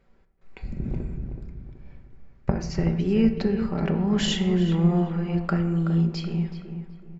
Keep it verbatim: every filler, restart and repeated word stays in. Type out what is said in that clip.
посоветуй хорошие новые комедии